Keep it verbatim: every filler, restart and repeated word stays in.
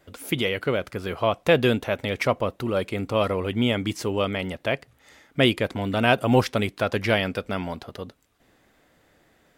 Figyelj, a következő, ha te dönthetnél csapattulajként arról, hogy milyen bicóval menjetek, melyiket mondanád? A mostanit, tehát a Giantet nem mondhatod.